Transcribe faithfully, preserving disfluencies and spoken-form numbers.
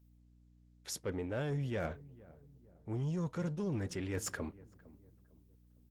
Вспоминаю я. У нее кордон на Телецком.